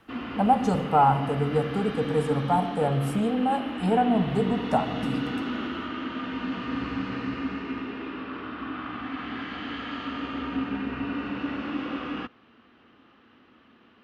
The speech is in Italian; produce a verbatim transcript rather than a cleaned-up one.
La maggior parte degli attori che presero parte al film erano debuttanti.